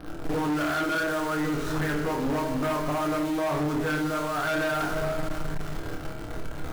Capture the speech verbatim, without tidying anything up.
العمل ويشرك الرب. قال الله جل وعلا: